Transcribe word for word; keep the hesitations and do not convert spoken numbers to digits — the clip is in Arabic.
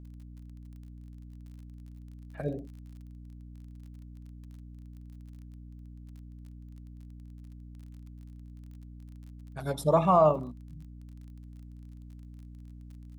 حلو. أنا بصراحة